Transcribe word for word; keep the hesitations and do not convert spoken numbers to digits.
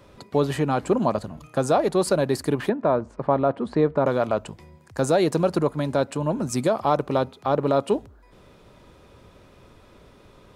ፖዚሽናችሁን ማለት ነው ከዛ የተወሰነ ዲስክሪፕሽን ታጽፋላችሁ ሴቭ ታረጋላችሁ ከዛ የትምህርት ዶክመንታችሁንም እዚህ ጋር አድ አድ ብላችሁ